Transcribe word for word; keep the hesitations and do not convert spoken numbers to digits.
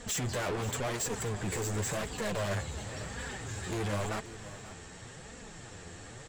shoot that one twice, I think, because of the fact that, uh, you know,